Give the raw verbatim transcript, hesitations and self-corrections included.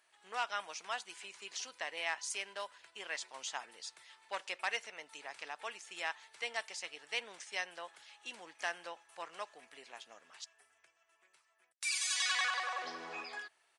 No hagamos más difícil su tarea siendo irresponsables, porque parece mentira que la policía tenga que seguir denunciando y multando por no cumplir las normas.